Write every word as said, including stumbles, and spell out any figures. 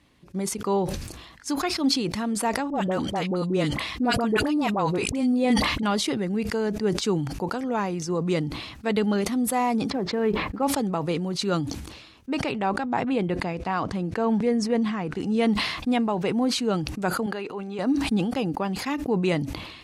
Mexico. Du khách không chỉ tham gia các hoạt động tại bờ biển mà còn được các nhà bảo vệ thiên nhiên nói chuyện về nguy cơ tuyệt chủng của các loài rùa biển và được mời tham gia những trò chơi góp phần bảo vệ môi trường. Bên cạnh đó, các bãi biển được cải tạo thành công viên duyên hải tự nhiên nhằm bảo vệ môi trường và không gây ô nhiễm những cảnh quan khác của biển.